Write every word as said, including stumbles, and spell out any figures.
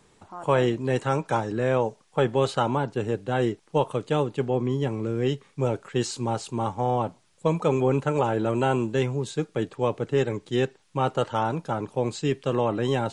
ค่อยในทางกายแล้วค่อยบ่สามารถจะเฮ็ดได้พวกเขาเจ้าจะบ่มีหยังเลยเมื่อคริสต์มาสมาฮอดความกังวลทั้งหลายเหล่านั้นได้รู้สึกไปทั่วประเทศอังกฤษมาตรฐานการครองชีพตลอดระยะ